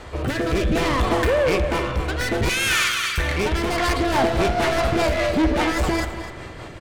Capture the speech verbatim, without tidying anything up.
Pengantin, pengantin lagi, pengantin, pengantin.